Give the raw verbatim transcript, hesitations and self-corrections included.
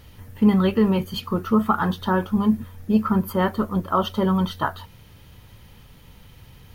Finden regelmäßig Kulturveranstaltungen wie Konzerte und Ausstellungen statt.